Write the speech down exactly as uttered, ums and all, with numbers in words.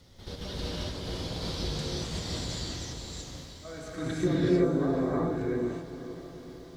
La descripción de